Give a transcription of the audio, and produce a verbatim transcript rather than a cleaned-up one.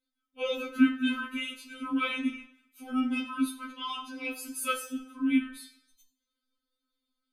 While the trip never gained notoriety, former members went on to have successful careers.